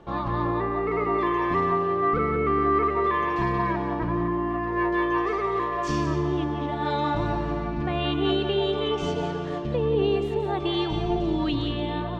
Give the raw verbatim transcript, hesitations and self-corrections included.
轻柔美丽像绿色的屋檐，